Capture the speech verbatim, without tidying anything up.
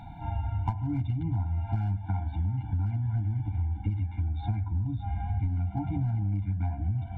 Operating on five thousand nine hundred fifty-two cycles in the forty-nine meter band,